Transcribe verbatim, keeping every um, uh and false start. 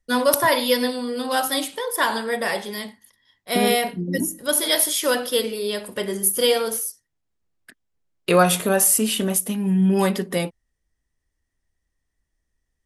Não gostaria, não, não gosto nem de pensar, na verdade, né? É, mas Uhum. você já assistiu aquele A Culpa é das Estrelas? Eu acho que eu assisti, mas tem muito tempo.